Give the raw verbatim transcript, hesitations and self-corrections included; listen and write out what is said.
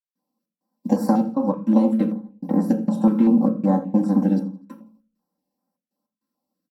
The Sangha Wildlife Department is the custodian of the animals in the reserve.